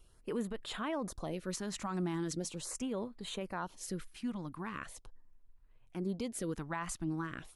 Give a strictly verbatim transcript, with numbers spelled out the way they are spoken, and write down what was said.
It was but child's play for so strong a man as Mister Steele to shake off so futile a grasp, and he did so with a rasping laugh.